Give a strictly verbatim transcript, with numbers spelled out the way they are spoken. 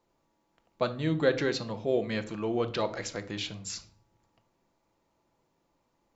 but new graduates on the whole may have to lower job expectations.